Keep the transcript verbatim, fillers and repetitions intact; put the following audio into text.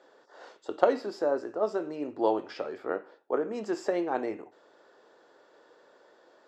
So Tosfos says it doesn't mean blowing shofar. What it means is saying Anenu.